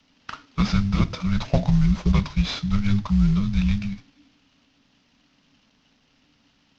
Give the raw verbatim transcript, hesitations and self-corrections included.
À cette date, les trois communes fondatrices deviennent communes déléguées.